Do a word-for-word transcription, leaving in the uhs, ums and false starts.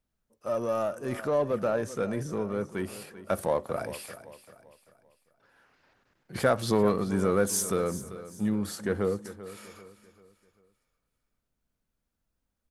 Aber ich glaube, da ist er nicht so wirklich erfolgreich. Ich habe so diese letzte News gehört.